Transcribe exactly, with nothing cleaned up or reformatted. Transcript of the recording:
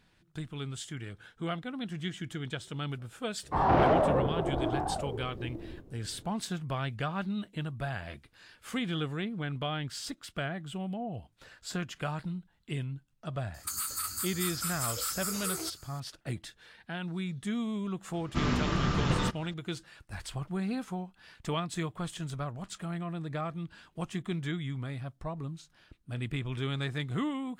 people in the studio, who I'm going to introduce you to in just a moment. But first, I want to remind you that Let's Talk Gardening is sponsored by Garden in a Bag. Free delivery when buying six bags or more. Search Garden in a Bag. It is now seven minutes past eight, and we do look forward to your telephone calls this morning, because that's what we're here for, to answer your questions about what's going on in the garden, what you can do. You may have problems. Many people do, and they think, who